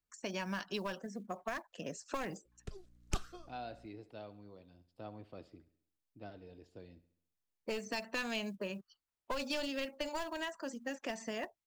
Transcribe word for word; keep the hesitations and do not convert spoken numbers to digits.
se llama igual que su papá, que es Forrest. Ah, sí, esa estaba muy buena, estaba muy fácil. Dale, dale, está bien. Exactamente. Oye, Oliver, tengo algunas cositas que hacer.